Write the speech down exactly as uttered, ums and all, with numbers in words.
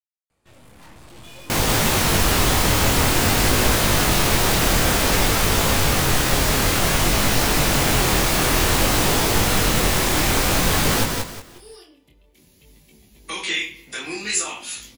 Okay, the moon is off.